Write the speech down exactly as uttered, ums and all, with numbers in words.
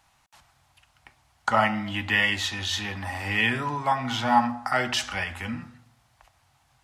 Kan je deze zin heel langzaam uitspreken?